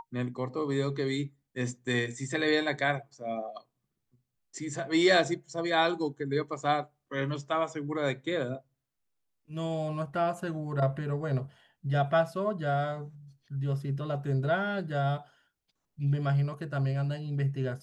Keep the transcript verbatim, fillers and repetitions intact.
en el corto video que vi, este, sí se le veía en la cara, o sea, sí sabía, sí sabía algo que le iba a pasar, pero no estaba segura de qué, ¿verdad? No, no estaba segura, pero bueno, ya pasó, ya Diosito la tendrá, ya me imagino que también anda en investigación.